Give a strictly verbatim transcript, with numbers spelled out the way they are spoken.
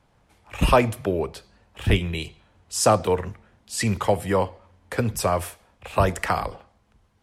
Rhaid bod rheini, Sadwrn, sy'n cofio, cyntaf, rhaid cael.